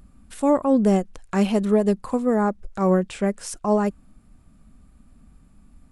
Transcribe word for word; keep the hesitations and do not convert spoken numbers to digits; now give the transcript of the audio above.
For all that, I had rather cover up our tracks all I